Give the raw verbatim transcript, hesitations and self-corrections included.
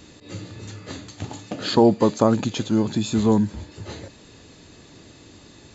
шоу пацанки четвертый сезон